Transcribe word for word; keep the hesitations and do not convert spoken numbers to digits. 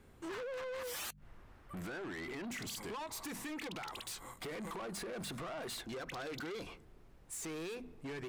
Very interesting. Lots to think about. Can't quite say I'm surprised. Yep, I agree. See? You're the